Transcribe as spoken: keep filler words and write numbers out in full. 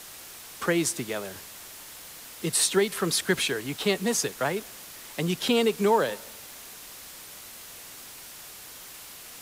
prays together. It's straight from Scripture. You can't miss it, right? And you can't ignore it.